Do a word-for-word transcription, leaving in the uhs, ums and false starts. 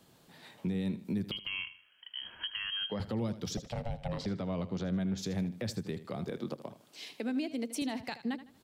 niin, niin kun ehkä luettu sillä tavalla, kun se ei mennyt siihen estetiikkaan tietyllä tapaa. Ja mä mietin, että siinä ehkä nä-